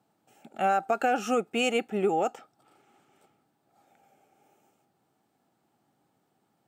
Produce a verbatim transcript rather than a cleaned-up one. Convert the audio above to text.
покажу переплет.